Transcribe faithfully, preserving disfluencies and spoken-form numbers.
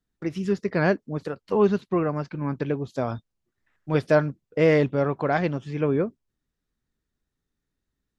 Preciso este canal muestra todos esos programas que uno antes le gustaba. Muestran eh, El Perro Coraje, no sé si lo vio.